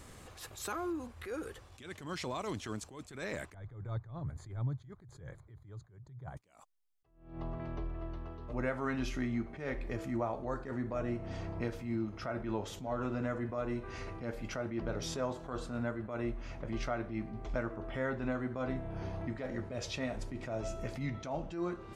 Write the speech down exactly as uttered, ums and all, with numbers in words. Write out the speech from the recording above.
So good. Get a commercial auto insurance quote today at geico dot com and see how much you could save. It feels good to Geico. Whatever industry you pick, if you outwork everybody, if you try to be a little smarter than everybody, if you try to be a better salesperson than everybody, if you try to be better prepared than everybody, you've got your best chance, because if you don't do it,